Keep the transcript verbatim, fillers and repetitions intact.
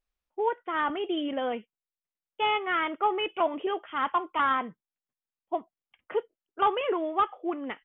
พูดจาไม่ดีเลยแก้งานก็ไม่ตรงที่ลูกค้าต้องการผมคือเราไม่รู้ว่าคุณน่ะ